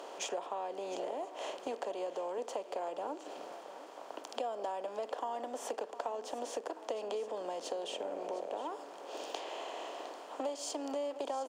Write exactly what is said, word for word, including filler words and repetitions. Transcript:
güçlü haliyle yukarıya doğru tekrardan gönderdim ve karnımı sıkıp, kalçamı sıkıp dengeyi bulmaya çalışıyorum burada. Ve şimdi biraz